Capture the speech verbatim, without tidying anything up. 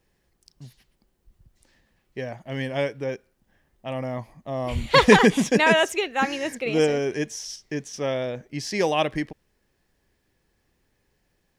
Yeah, I mean, I that I don't know. Um, no, that's good. I mean, that's good answer. The, it's it's uh, you see a lot of people